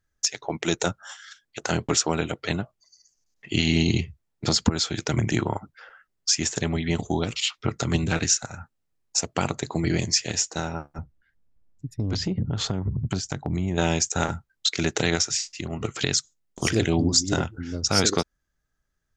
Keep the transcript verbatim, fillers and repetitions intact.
completa, que también por eso vale la pena. Y entonces por eso yo también digo, sí estaría muy bien jugar, pero también dar esa, esa parte de convivencia, esta, Sí, pues sí, o sea, pues esta comida, esta, pues que le traigas así un refresco, sí, porque la le convivencia gusta, con la ¿sabes? cerveza.